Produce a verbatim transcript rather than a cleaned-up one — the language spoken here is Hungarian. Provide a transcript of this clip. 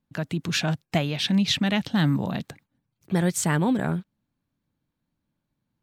A típusa teljesen ismeretlen volt? Mert hogy számomra?